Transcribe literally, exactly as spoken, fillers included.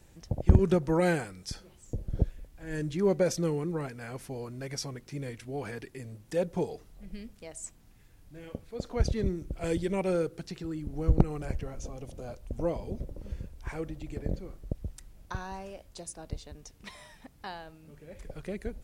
Hildebrand. Yes. And you are best known right now for Negasonic Teenage Warhead in Deadpool. Mm-hmm. Yes. Now, first question, uh, you're not a particularly well-known actor outside of that role. How did you get into it? I just auditioned. um, okay, okay, good.